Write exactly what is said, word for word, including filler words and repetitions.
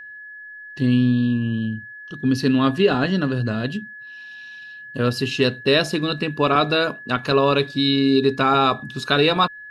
Tem. Eu comecei numa viagem, na verdade. Eu assisti até a segunda temporada, aquela hora que ele tá. Que os caras iam matar.